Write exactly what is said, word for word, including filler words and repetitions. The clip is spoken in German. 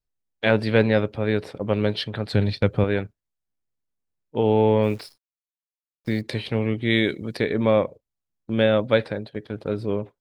Ja, die werden ja repariert, aber einen Menschen kannst du ja nicht reparieren. Und die Technologie wird ja immer mehr weiterentwickelt. Also